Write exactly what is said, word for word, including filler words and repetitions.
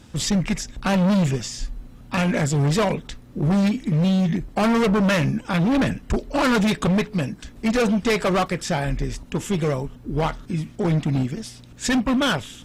Sinkids are leaders, and as a result, we need honorable men and women to honor their commitment. It doesn't take a rocket scientist to figure out what is owing to Nevis. Simple math.